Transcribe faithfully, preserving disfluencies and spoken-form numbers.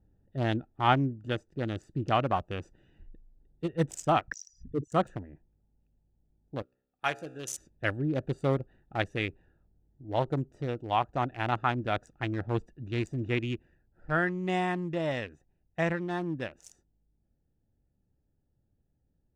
And I'm just gonna speak out about this. It, it sucks. It sucks for me. Look, I said this every episode. I say, welcome to Locked On Anaheim Ducks. I'm your host, Jason J D Hernandez. Hernandez.